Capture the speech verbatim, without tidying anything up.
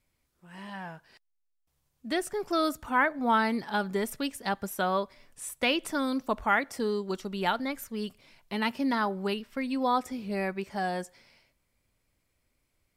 Wow. This concludes part one of this week's episode. Stay tuned for part two, which will be out next week. And I cannot wait for you all to hear, because